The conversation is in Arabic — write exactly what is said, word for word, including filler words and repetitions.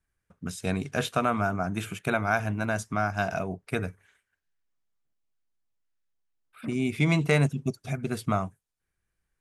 بس يعني قشطة، انا ما, ما عنديش مشكلة معاها ان انا اسمعها او كده. في في مين تاني كنت بتحب تسمعه؟